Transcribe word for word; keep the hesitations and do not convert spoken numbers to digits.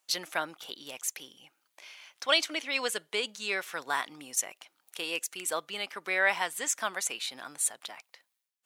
From K E X P. twenty twenty-three was a big year for Latin music. K E X P's Albina Cabrera has this conversation on the subject.